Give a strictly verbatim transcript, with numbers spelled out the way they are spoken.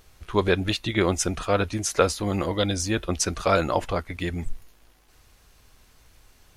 Tour werden wichtige und zentrale Dienstleistungen organisiert und zentral in Auftrag gegeben.